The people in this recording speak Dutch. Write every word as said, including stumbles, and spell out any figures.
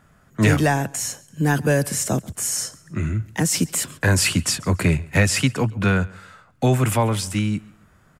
die ja. laat naar buiten stapt mm-hmm. en schiet. En schiet, oké. Okay. Hij schiet op de overvallers die